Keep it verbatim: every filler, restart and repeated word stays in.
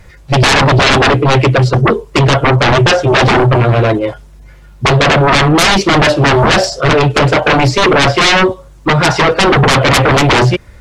Di gejala-gejala dari penyakit tersebut, tingkat mortalitas hingga jalan penanganannya. Dan pada bulan Mei seribu sembilan ratus sembilan belas, influenza kondisi berhasil menghasilkan beberapa rekomendasi